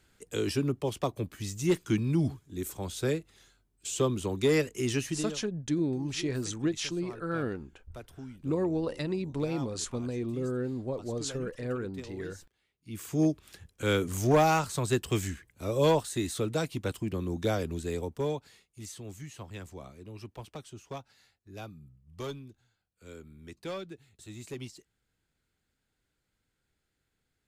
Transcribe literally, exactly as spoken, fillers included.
Euh, je ne pense pas qu'on puisse dire que nous, les Français, sommes en guerre, et je suis Such a doom she has richly earned, nor will any blame us when they learn what was her errand here. Il faut euh, voir sans être vu. Or, ces soldats qui patrouillent dans nos gares et nos aéroports, ils sont vus sans rien voir. Et donc, je ne pense pas que ce soit la bonne euh, méthode. Ces islamistes